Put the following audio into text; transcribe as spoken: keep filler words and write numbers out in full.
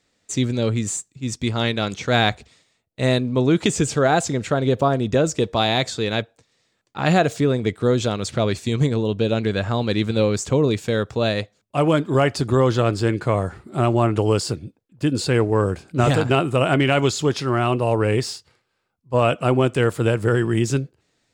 even though he's he's behind on track. And Malukas is harassing him, trying to get by, and he does get by, actually. And I I had a feeling that Grosjean was probably fuming a little bit under the helmet, even though it was totally fair play. I went right to Grosjean's in-car, and I wanted to listen. Didn't say a word. Not yeah. that, not that. I mean, I was switching around all race, but I went there for that very reason.